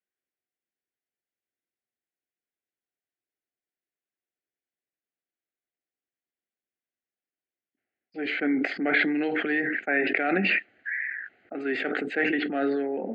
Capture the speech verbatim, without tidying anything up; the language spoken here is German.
Also ich finde zum Beispiel Monopoly feiere ich gar nicht. Also ich habe tatsächlich mal so